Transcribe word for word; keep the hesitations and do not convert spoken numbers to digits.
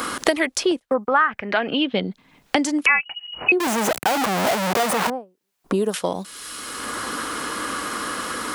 Then her teeth were black and uneven, and in fact, she was as ugly as Desiree beautiful.